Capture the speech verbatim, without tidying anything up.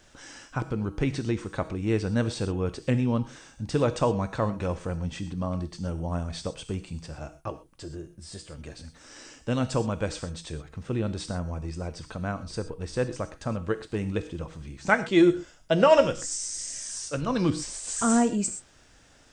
Happened repeatedly for a couple of years. I never said a word to anyone until I told my current girlfriend when she demanded to know why I stopped speaking to her. Oh, to the sister, I'm guessing. Then I told my best friends too. I can fully understand why these lads have come out and said what they said. It's like a ton of bricks being lifted off of you. Thank you, Anonymous. Anonymous. I used...